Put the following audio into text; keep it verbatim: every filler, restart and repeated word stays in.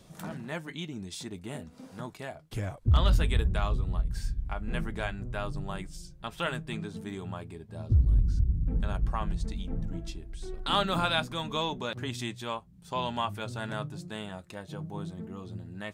I'm never eating this shit again. No cap. Cap. Unless I get a thousand likes. I've never gotten a thousand likes. I'm starting to think this video might get a thousand likes. And I promise to eat three chips. So I don't know how that's gonna go, but appreciate y'all. Solo Mafia signing out this thing. I'll catch y'all boys and girls in the next